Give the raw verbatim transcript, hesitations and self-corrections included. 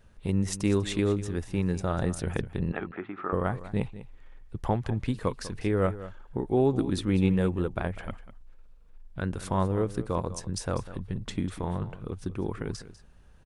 In the steel shields of Athena's eyes there had been no pity for Arachne. The pomp and peacocks of Hera were all that was really noble about her, and the father of the gods himself had been too fond of the daughters